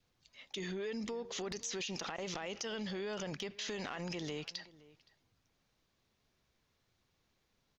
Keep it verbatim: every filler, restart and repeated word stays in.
Die Höhenburg wurde zwischen drei weiteren höheren Gipfeln angelegt.